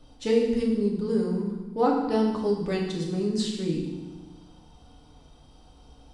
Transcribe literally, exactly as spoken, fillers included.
J. Pinkney Bloom walked down Cold Branch's main street.